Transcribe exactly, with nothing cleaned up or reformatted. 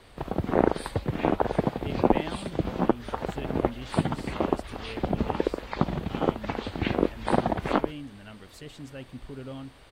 They're bound by certain conditions as to their limits, um, and the number of screens and the number of sessions they can put it on.